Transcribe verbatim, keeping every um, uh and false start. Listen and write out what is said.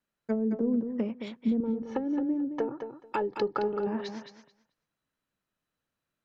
El dulce de manzana menta al tocarlas.